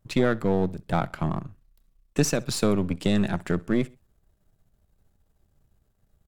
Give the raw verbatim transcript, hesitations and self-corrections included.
t r gold dot com. This episode will begin after a brief